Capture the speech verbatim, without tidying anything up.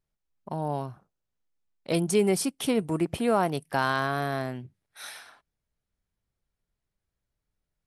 어, 엔진을 식힐 물이 필요하니까.